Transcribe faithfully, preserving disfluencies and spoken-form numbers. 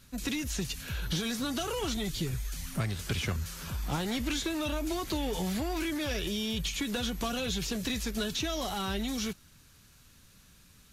тридцать железнодорожники. Они тут при чем? Они пришли на работу вовремя и чуть-чуть даже пораньше, в семь тридцать начало, а они уже...